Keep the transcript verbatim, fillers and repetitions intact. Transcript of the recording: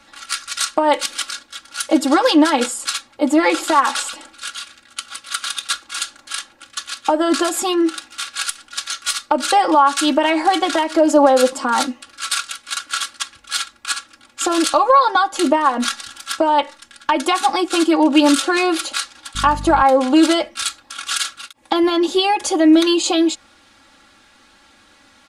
but it's really nice. It's very fast. Although it does seem a bit locky, but I heard that that goes away with time. So overall, not too bad, but I definitely think it will be improved after I lube it. And then here to the mini Shang